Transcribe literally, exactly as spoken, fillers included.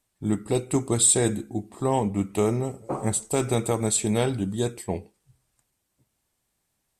Le plateau possède au plan d'automne un stade international de biathlon.